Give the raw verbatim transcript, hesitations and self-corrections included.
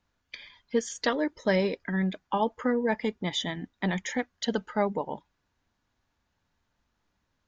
His stellar play earned All-Pro recognition and a trip to the Pro Bowl.